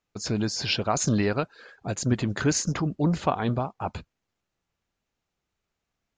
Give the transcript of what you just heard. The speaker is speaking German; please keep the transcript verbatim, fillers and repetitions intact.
sozialistische Rassenlehre als mit dem Christentum unvereinbar ab.